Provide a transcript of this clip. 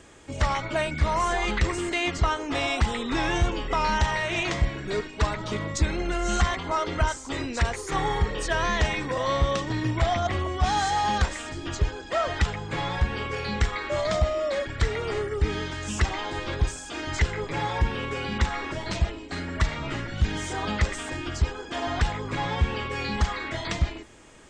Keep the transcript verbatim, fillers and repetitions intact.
ฝากเพลงขอให้คุณได้ฟังไม่ให้ลืมไปเพื่อความคิดถึงและความรักคุณน่าสนใจ